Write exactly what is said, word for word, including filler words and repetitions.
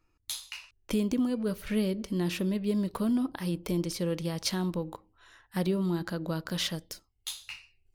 Tindimwebwe Fred nashoma eby'emikono aha itendekero rya Kyambogo ari omu mwaka gwa kashatu.